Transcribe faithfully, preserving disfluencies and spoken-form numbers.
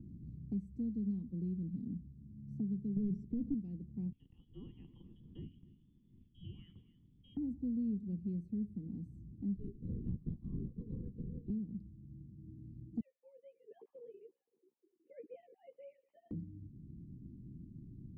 They still did not believe in him, so that the words spoken by the prophet has believed what he has heard from us, and to know that the arm of the Lord has been revealed. Therefore they did not believe. For again Isaiah said,